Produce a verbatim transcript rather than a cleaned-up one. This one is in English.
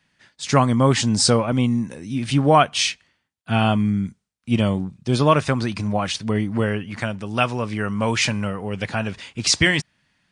strong emotions. So, I mean, if you watch, um, you know, there's a lot of films that you can watch where where you kind of the level of your emotion or, or the kind of experience